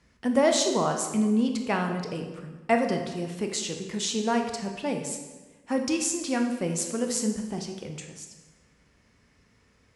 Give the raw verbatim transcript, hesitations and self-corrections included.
And there she was, in a neat gown and apron, evidently a fixture because she liked her place, her decent young face full of sympathetic interest.